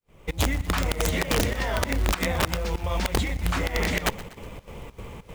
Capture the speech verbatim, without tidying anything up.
Get down, get down, get down, little mama, get down.